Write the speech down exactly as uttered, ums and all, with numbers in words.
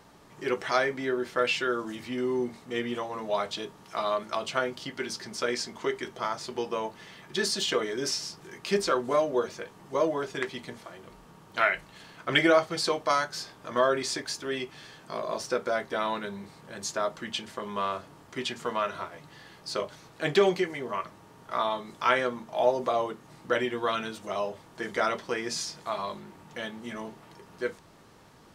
It'll probably be a refresher, a review, maybe you don't want to watch it. Um, I'll try and keep it as concise and quick as possible though, just to show you, this kits are well worth it. Well worth it if you can find them. Alright, I'm going to get off my soapbox. I'm already six three. I'll, I'll step back down and, and stop preaching from, uh, preaching from on high. So, and don't get me wrong, um, I am all about Ready to Run as well. They've got a place, um, and you know, if